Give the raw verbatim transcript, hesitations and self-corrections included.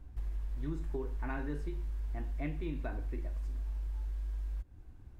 used for analgesic and anti-inflammatory action.